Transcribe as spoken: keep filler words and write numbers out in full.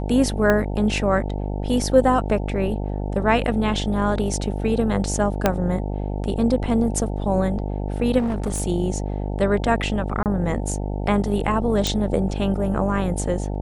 These were, in short, peace without victory, the right of nationalities to freedom and self-government, the independence of Poland, freedom of the seas, the reduction of armaments, and the abolition of entangling alliances.